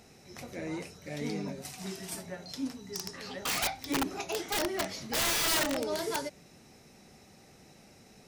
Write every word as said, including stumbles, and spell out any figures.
Kayak kayak